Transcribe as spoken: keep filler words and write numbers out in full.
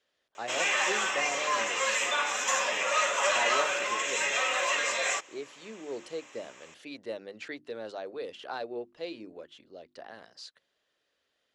I have three bad animals, and I want to get rid of them. If you will take them and feed them and treat them as I wish, I will pay you what you like to ask.